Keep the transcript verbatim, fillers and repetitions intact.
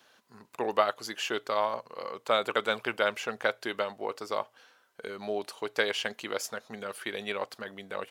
próbálkozik, sőt a, talán a Red Dead Redemption kettőben volt ez a mód, hogy teljesen kivesznek mindenféle nyilat, meg minden, hogy